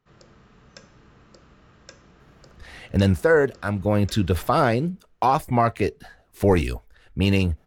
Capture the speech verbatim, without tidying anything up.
And then third, I'm going to define off market for you, meaning